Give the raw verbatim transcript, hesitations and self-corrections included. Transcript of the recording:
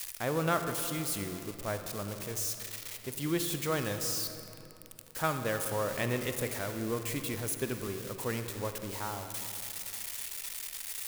"I will not refuse you," replied Telemachus. "If you wish to join us, come therefore, and in Ithaca we will treat you hospitably according to what we have."